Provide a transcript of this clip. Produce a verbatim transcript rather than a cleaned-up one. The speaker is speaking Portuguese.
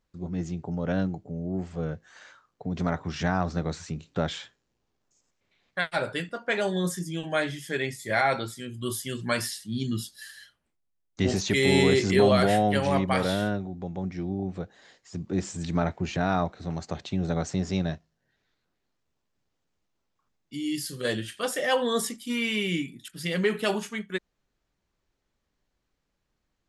Gourmetzinho com morango, com uva, com de maracujá, uns negócios assim. O que tu acha? Cara, tenta pegar um lancezinho mais diferenciado, assim, os docinhos mais finos, Esses tipo, porque esses eu acho que bombom é uma de parte. morango, bombom de uva, esses, esses de maracujá, que são umas tortinhas, uns negocinhos assim, né? Isso, velho. Tipo assim, é um lance que, tipo assim, é meio que a última empresa